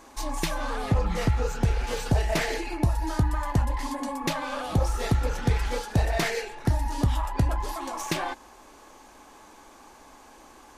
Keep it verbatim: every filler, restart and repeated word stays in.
Fuck that pussy, make a pussy that hay. You can work my mind, I've been coming in rain. What's that pussy, make a pussy that hay. Come to my heart, man, I put on your side.